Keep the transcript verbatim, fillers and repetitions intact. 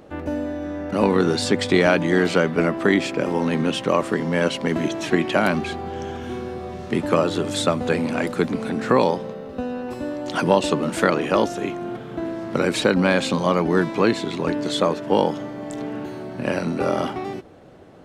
Over the sixty odd years I've been a priest, I've only missed offering Mass maybe three times because of something I couldn't control. I've also been fairly healthy, but I've said Mass in a lot of weird places like the South Pole. And uh,